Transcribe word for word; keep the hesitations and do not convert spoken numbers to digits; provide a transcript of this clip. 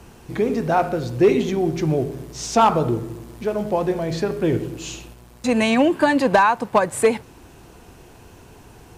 Candidatas desde o último sábado já não podem mais ser presos. De nenhum candidato pode ser